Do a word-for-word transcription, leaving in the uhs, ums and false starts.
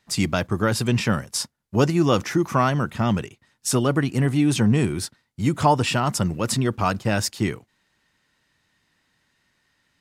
To you by Progressive Insurance. Whether you love true crime or comedy, celebrity interviews or news, you call the shots on what's in your podcast queue.